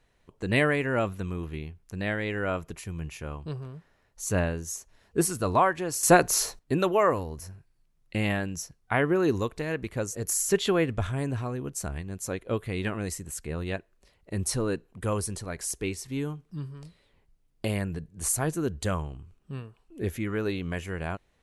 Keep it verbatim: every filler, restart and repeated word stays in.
The narrator of the movie, the narrator of The Truman Show, mm-hmm. says, "This is the largest set in the world." And I really looked at it because it's situated behind the Hollywood sign. It's like, okay, you don't really see the scale yet until it goes into like space view. Mm-hmm. And the, the size of the dome, mm. if you really measure it out,